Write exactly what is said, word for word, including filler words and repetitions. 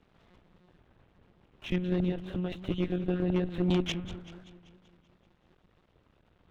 Чем заняться мастере, когда заняться нечем?